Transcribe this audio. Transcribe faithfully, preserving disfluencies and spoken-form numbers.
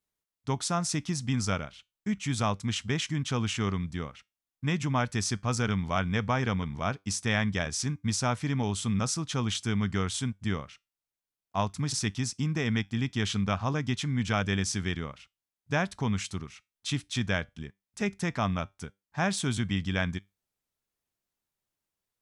doksan sekiz bin zarar. üç yüz altmış beş gün çalışıyorum diyor. Ne cumartesi pazarım var ne bayramım var, isteyen gelsin, misafirim olsun nasıl çalıştığımı görsün, diyor. altmış sekiz inde emeklilik yaşında hala geçim mücadelesi veriyor. Dert konuşturur. Çiftçi dertli. Tek tek anlattı. Her sözü bilgilendir.